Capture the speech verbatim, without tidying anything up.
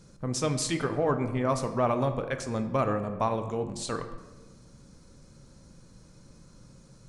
From some secret hoarding, he also brought a lump of excellent butter and a bottle of golden syrup.